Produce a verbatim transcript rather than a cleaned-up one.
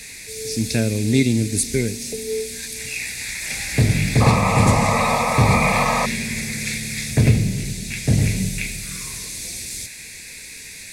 It's entitled Meeting of the Spirits.